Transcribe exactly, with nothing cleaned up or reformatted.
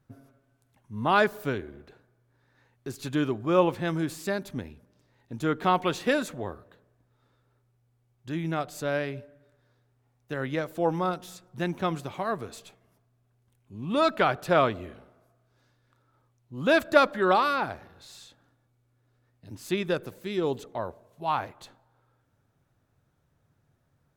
My food is to do the will of him who sent me and to accomplish his work. Do you not say, there are yet four months, then comes the harvest? Look, I tell you, lift up your eyes and see that the fields are white